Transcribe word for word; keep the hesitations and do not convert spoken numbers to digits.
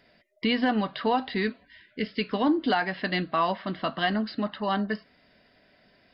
Dieser Motortyp ist die Grundlage für den Bau von Verbrennungsmotoren bis